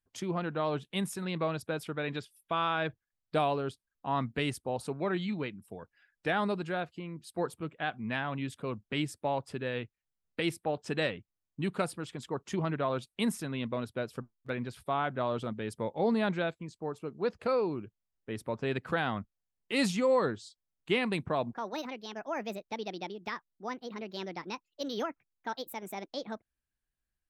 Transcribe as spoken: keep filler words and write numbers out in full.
two hundred dollars instantly in bonus bets for betting just five dollars on baseball. So what are you waiting for? Download the DraftKings Sportsbook app now and use code baseball today. Baseball today. New customers can score two hundred dollars instantly in bonus bets for betting just five dollars on baseball. Only on DraftKings Sportsbook with code baseball today. The crown is yours. Gambling problem? Call one eight hundred gambler or visit w w w dot one eight hundred gambler dot net. In New York, call eight seven seven eight hope.